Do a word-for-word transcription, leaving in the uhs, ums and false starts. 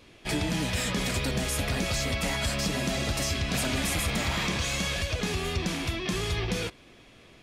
見たことない世界教えて、知らない私目覚めさせて。